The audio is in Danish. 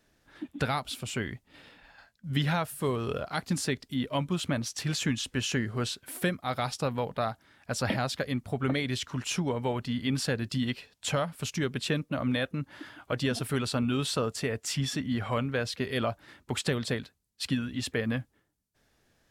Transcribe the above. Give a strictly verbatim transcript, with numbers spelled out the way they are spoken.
drabsforsøg. Vi har fået aktindsigt i ombudsmandens tilsynsbesøg hos fem arrester, hvor der altså hersker en problematisk kultur, hvor de indsatte de ikke tør forstyrre betjentene om natten, og de altså føler sig nødsaget til at tisse i håndvaske eller bogstaveligt talt skide i spande.